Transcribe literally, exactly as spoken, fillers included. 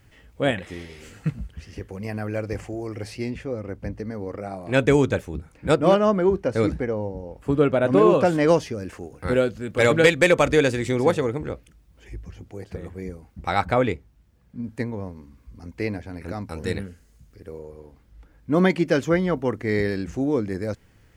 Bueno. Este, si se ponían a hablar de fútbol recién, yo de repente me borraba. ¿No te gusta el fútbol? No, no, no me gusta, sí, gusta? pero... ¿Fútbol para no todos? Me gusta el negocio del fútbol. Ah. Pero, pero ejemplo, ¿ves los partidos de la selección uruguaya, sí. por ejemplo? Sí, por supuesto, sí. los veo. ¿Pagás cable? Tengo antena ya en el campo. Antena. ¿no? Pero no me quita el sueño porque el fútbol desde hace